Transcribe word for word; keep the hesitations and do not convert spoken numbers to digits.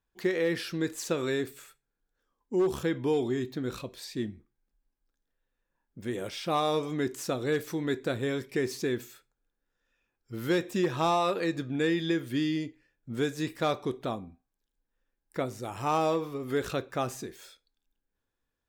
כאש מצרף וכבורית מחפשים. וישב מצרף ומטהר כסף, וטיהר את בני לוי וזיקק אותם, כזהב וככסף.